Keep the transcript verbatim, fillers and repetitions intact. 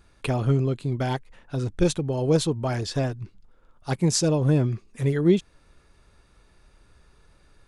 Calhoun, looking back as a pistol ball whistled by his head. I can settle him, and he reached